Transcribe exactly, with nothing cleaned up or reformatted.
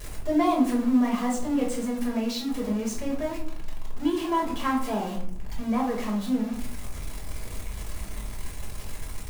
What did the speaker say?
The man from whom my husband gets his information for the newspaper, meet him at the cafe, and never come here.